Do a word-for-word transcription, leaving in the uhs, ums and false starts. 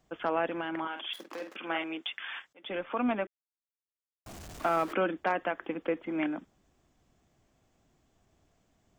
salarii mai mari și drepturi mai mici. Deci reformele uh, prioritatea activității mele.